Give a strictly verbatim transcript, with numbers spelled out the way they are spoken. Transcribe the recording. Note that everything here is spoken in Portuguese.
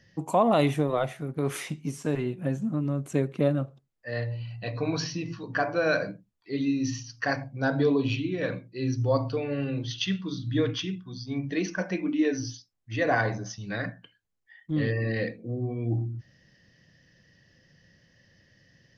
O colégio, eu acho que eu fiz isso aí, mas não, não sei o que é, não. É, é como se fo- cada eles ca- na biologia eles botam os tipos, biotipos em três categorias gerais, assim, né? Hum, É, o